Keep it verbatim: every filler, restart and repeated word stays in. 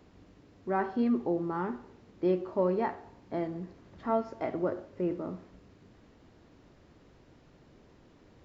Rahim Omar Tay Koh Yat and Charles Edward Faber